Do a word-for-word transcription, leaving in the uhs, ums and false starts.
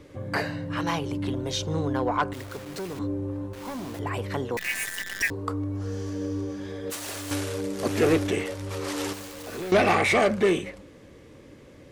عمايلك المجنونة وعقلك الضلمة هم اللي هيخلوا قلت لي ايه؟ العصاب دي